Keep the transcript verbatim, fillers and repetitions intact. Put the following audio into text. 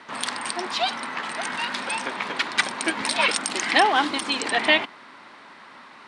No, I'm busy. The heck?